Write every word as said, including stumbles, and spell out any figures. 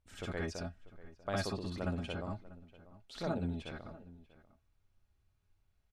w Czokejce. Państwo tu względem czego? Względem niczego.